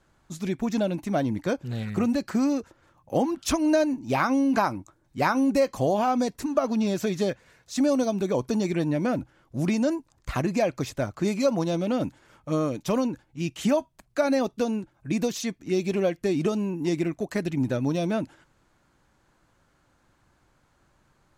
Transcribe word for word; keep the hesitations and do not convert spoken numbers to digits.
선수들이 포진하는 팀 아닙니까? 네. 그런데 그 엄청난 양강, 양대 거함의 틈바구니에서 이제 시메오네 감독이 어떤 얘기를 했냐면 우리는 다르게 할 것이다. 그 얘기가 뭐냐면은 어 저는 이 기업 간의 어떤 리더십 얘기를 할 때 이런 얘기를 꼭 해드립니다. 뭐냐면